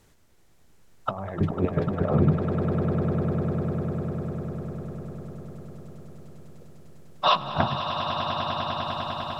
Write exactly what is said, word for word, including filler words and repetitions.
हाँ हेडफोन है मेरा।